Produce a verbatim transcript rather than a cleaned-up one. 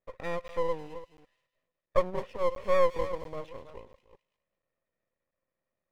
actually initial characters in the Mushroom Kingdom.